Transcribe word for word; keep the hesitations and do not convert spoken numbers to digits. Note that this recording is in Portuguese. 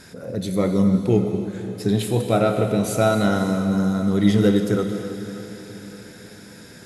divagando um pouco, se a gente for parar para pensar na, na, na origem da literatura